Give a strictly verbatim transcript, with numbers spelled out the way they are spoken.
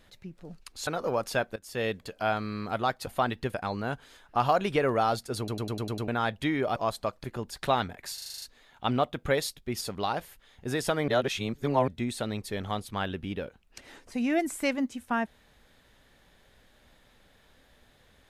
to people. So another WhatsApp that said, um, I'd like to find it different, Elna. I hardly get aroused as a when I do, I ask Doctor Pickle to climax. I'm not depressed, beasts of life. Is there something that I think do something to enhance my libido? So you're in seventy-five